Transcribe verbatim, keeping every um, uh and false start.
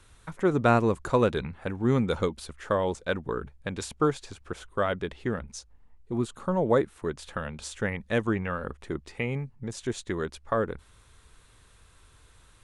After the Battle of Culloden had ruined the hopes of Charles Edward and dispersed his proscribed adherents, it was Colonel Whitefoot's turn to strain every nerve to obtain Mister Stuart's pardon.